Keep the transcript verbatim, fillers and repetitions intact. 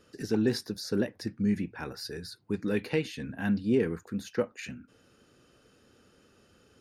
is a list of selected movie palaces with location and year of construction.